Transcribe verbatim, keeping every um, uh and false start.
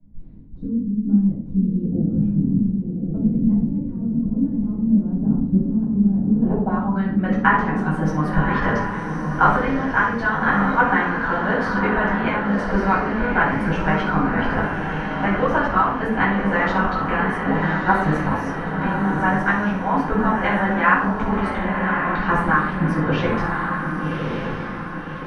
Diesmal T W O geschrieben. Unter dem Hashtag haben hunderttausende Leute auf Twitter über ihre Erfahrungen mit Alltagsrassismus berichtet. Außerdem hat Anjan eine Hotline gegründet, über die er mit besorgten Bürgern ins Gespräch kommen möchte. Sein großer Traum ist eine Gesellschaft ganz ohne Rassismus. Wegen seines Engagements bekommt er seit Jahren Todesdrohungen und Hassnachrichten zugeschickt.